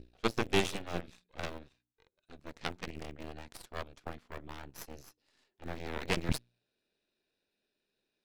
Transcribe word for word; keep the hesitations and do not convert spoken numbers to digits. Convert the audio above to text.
just a vision of, of, of the company maybe in the next twelve to twenty-four months is, you know, you're, again, you're